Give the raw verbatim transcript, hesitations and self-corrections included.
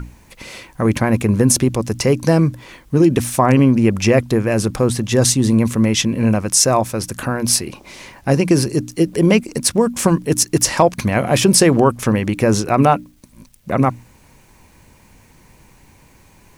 Are we trying to convince people to take them? Really defining the objective as opposed to just using information in and of itself as the currency. I think is it it, it make it's worked for it's it's helped me. I, I shouldn't say worked for me because I'm not I'm not